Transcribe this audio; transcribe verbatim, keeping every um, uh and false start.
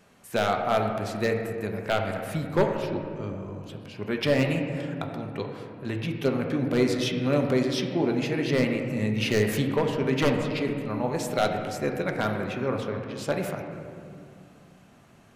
sta al Presidente della Camera Fico, su, uh, sempre su Regeni, appunto l'Egitto non è più un paese, non è un paese sicuro, dice Regeni, eh, dice Fico, su Regeni si cercano nuove strade, il Presidente della Camera dice che ora sono necessari fare.